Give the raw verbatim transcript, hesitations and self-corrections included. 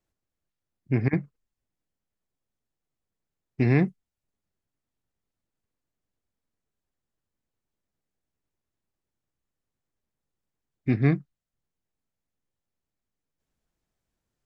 Ujú, ujú. Ujú.